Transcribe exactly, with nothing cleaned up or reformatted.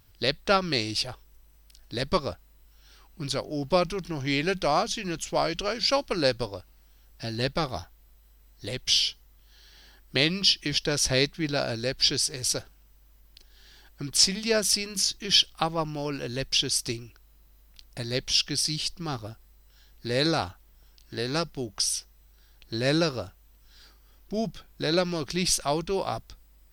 Leptamecher. Leppere. Unser Opa tut noch hele da sine zwei, drei Schoppe leppere. A Lepperer. Läppsch. Mensch, ist das heit wieder a läppsches Esse. Am Ziljasinns isch aber mal a läppsches Ding. A läppsch Gesicht mache. Lella. Lellerbuchs. Lellere. Bub, leller mal gleich's Auto ab.